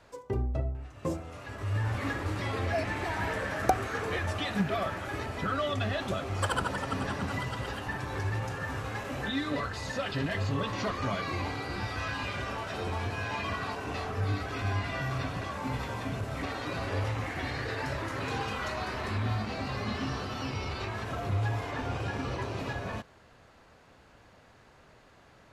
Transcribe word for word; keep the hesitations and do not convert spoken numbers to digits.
It's getting dark. Turn on the headlights. You are such an excellent truck driver.